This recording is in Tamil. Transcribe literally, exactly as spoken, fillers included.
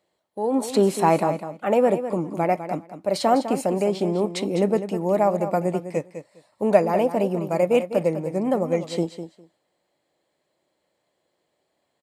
ஓம் ஸ்ரீ சாய்ராம். அனைவருக்கும் வணக்கம். பிரசாந்தி சந்தேஷின் நூற்றி எழுபத்தி ஓராவது பகுதிக்கு உங்கள் அனைவரையும் வரவேற்பதில் மிகுந்த மகிழ்ச்சி.